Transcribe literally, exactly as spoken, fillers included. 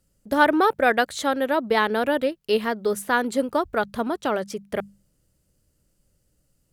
ଧର୍ମା ପ୍ରଡକ୍ସନର ବ୍ୟାନରରେ ଏହା ଦୋସାଂଝଙ୍କ ପ୍ରଥମ ଚଳଚ୍ଚିତ୍ର ।